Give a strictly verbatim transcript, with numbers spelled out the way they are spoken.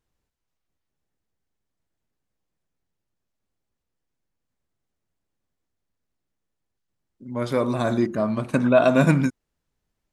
ما شاء الله عليك عامة. لا انا